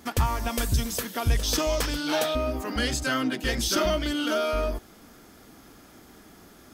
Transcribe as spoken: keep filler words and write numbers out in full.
My heart and my drinks we collect. Show me love. From H-Town to King, show me love.